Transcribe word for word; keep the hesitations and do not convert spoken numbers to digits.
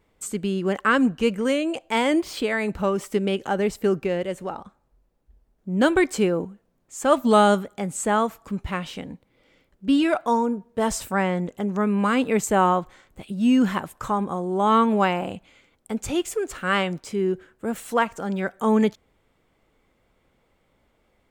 to be when I'm giggling and sharing posts to make others feel good as well. Number two, self-love and self-compassion. Be your own best friend and remind yourself that you have come a long way, and take some time to reflect on your own achievements.